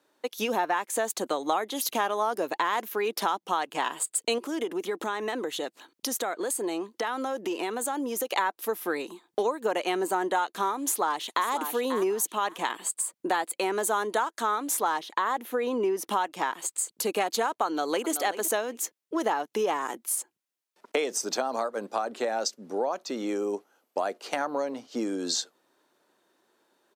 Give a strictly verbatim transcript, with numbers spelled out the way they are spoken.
You have access to the largest catalog of ad-free top podcasts included with your Prime membership. To start listening, download the Amazon Music app for free or go to amazon.com slash ad-free news podcasts. That's amazon.com slash ad-free news podcasts to catch up on the latest episodes without the ads. Hey, it's the Thom Hartmann Podcast brought to you by Cameron Hughes.